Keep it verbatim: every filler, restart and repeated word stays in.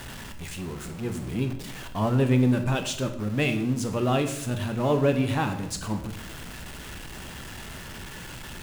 if you will forgive me, are living in the patched-up remains of a life that had already had its comp-